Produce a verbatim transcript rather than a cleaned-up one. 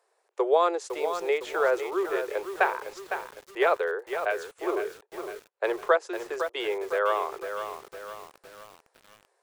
The one esteems nature as rooted and fast, the other as fluid, and impresses his being thereon.